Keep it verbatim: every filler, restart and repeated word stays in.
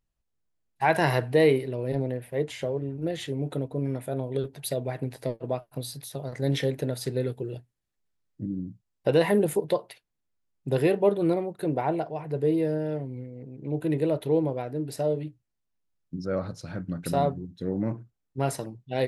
ساعتها هتضايق لو هي ما نفعتش، اقول ماشي ممكن اكون انا فعلا غلطت بسبب واحد اتنين تلاته اربعه خمسه سته سبعه، هتلاقيني شايلت نفسي الليله كلها. مم. فده حمل فوق طاقتي. ده غير برضو ان انا ممكن بعلق واحده بيا، م- ممكن يجي لها تروما بعدين بسببي. زي واحد صاحبنا كده بسبب عنده تروما. مثلا.